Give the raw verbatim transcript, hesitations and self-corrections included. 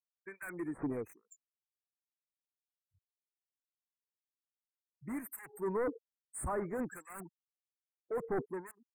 Birinden birisini yaşıyor. Bir toplumu saygın kılan, o toplumun